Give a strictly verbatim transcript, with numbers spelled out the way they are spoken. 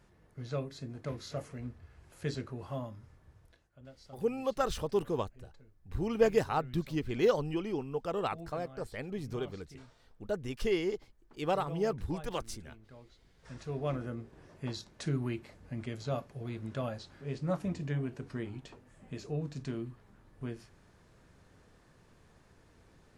results in the dog suffering physical harm. হন্যতার সতর্কবার্তা। ভুল ব্যাগে হাত ঢুকিয়ে ফেলে অঞ্জলি অন্য কারো রাত খাওয়া একটা স্যান্ডউইচ ধরে ফেলেছে। ওটা দেখে এবার আমি আর ভুলতে পারছি না। Until one of them is too weak and gives up or even dies. It's nothing to do with the breed. It's all to do with